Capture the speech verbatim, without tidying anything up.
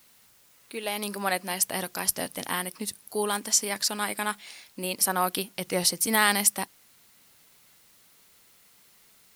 Kyllä, ja niin kuin monet näistä ehdokkaista, joiden äänet nyt kuullaan tässä jakson aikana, niin sanookin, että jos et sinä äänestä